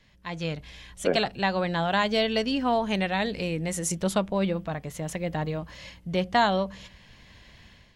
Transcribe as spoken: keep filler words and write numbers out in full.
Ayer. Así sí. que la, la gobernadora ayer le dijo, general, eh, necesito su apoyo para que sea secretario de Estado.